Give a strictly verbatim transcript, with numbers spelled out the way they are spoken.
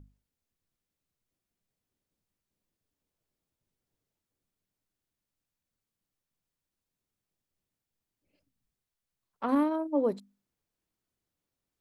啊，我